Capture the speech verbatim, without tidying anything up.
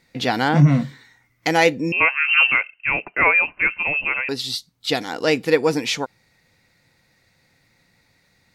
Jenna. Mm-hmm. And I knew it was just Jenna, like that it wasn't short.